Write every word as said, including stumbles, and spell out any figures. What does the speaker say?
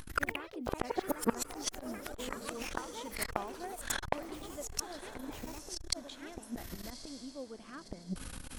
You're back in section of lessons from the evil how should befall her, or enter the palace and the chance that nothing evil would happen.